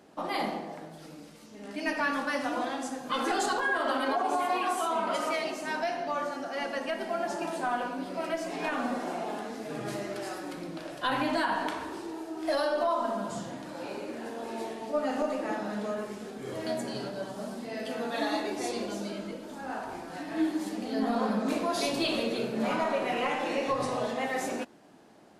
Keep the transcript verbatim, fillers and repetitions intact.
Ναι. Τι να κάνω, βέβαια, μόνο να σε... Αφιώσα πρώτα, για να πεις εσύ, Ελισάβετ, μπορείς να το... Ε, παιδιά, δεν μπορώ να σκύψω άλλο, μου έχει πονέσει η δουλειά μου. Αρκετά. Ε, ο επόμενος. Λοιπόν, εδώ τι κάνουμε τώρα. Κάτσε λίγο τώρα. Και εδώ πέρα έδειξε. Μήπως... Εκεί, εκεί. Ένα πινελάκι λίγο ξεχωρισμένα σημεία.